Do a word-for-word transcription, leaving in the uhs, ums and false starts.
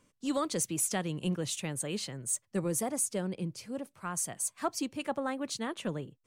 You won't just be studying English translations. The Rosetta Stone intuitive process helps you pick up a language naturally.